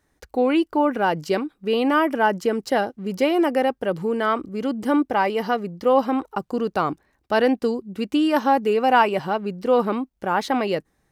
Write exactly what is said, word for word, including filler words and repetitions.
कोय़िकोड् राज्यं, वेनाड् राज्यं च विजयनगर प्रभूनां विरुद्धं प्रायः विद्रोहम् अकुरुताम्, परन्तु द्वितीयः देवरायः विद्रोहं प्राशमयत्।